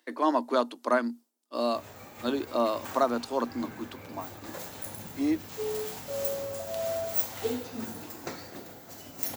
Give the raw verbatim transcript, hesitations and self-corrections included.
реклама, която правим, а, нали, а, правят хората, на които помагаме. И